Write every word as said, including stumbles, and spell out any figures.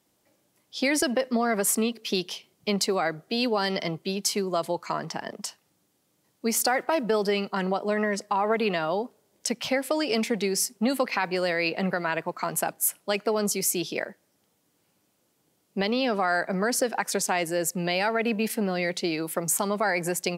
Here's a bit more of a sneak peek into our B one and B two level content. We start by building on what learners already know to carefully introduce new vocabulary and grammatical concepts, like the ones you see here. Many of our immersive exercises may already be familiar to you from some of our existing